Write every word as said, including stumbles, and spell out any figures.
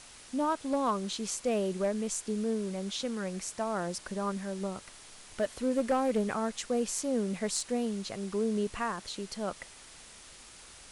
Not long she stayed where misty moon and shimmering stars could on her look, but through the garden archway soon her strange and gloomy path she took.